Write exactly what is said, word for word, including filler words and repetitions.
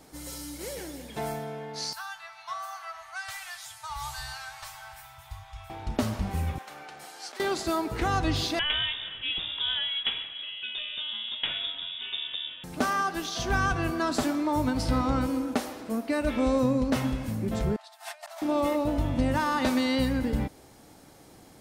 Still some color shade. Clouds are shrouding us in moments unforgettable. You twist the mold that I am in.